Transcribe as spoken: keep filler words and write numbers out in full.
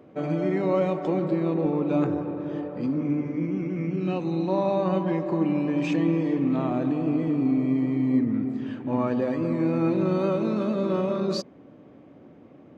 ويقدر له إن الله بكل شيء عليم ولئن